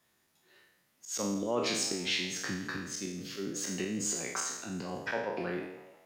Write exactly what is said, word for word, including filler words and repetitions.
Some larger species can consume fruits and insects and are probably